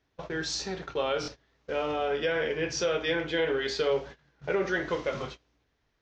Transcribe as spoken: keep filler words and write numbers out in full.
there's Santa Claus. Uh, yeah, and it's uh, the end of January, so I don't drink Coke that much.